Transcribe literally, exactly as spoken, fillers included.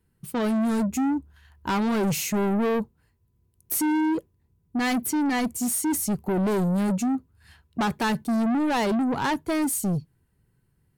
fọyanjú àwọn ìṣòro tí nineteen ninety six kò lè yanjú, pàtàkì ìmúra ìlú Athens